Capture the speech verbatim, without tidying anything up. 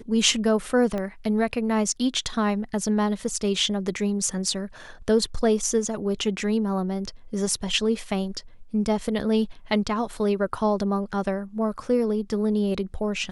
We should go further and recognize each time as a manifestation of the dream sensor those places at which a dream element is especially faint, indefinitely, and doubtfully recalled among other, more clearly delineated portions.